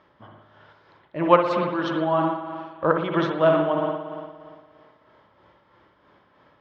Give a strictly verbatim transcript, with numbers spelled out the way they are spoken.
And what is Hebrews one, or Hebrews eleven one?